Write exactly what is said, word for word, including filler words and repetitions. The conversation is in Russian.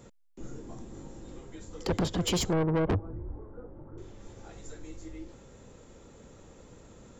Ты постучись в мой двор.